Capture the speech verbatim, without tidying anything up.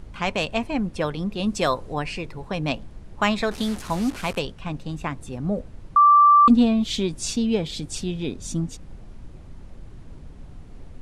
台北 F M 九零点九，我是涂惠美，欢迎收听《从台北看天下》节目。今天是七月十七日，星期